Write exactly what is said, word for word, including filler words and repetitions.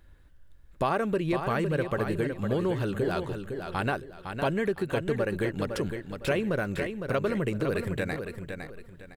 பாரம்பரிய பாய்மரப் படகுகள் மோனோஹல்கள் ஆகும், ஆனால் பன்னடுக்கு கட்டுமரங்கள் மற்றும் ட்ரைமரான்கள் பிரபலமடைந்து வருகின்றன.